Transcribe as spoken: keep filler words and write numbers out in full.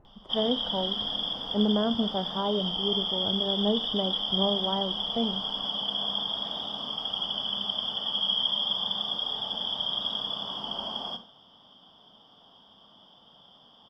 It's very cold, and the mountains are high and beautiful, and there are no snakes nor wild things.